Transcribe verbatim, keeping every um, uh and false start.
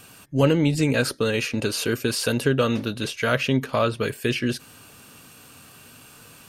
One amusing explanation to surface centered on the distraction caused by Fisher's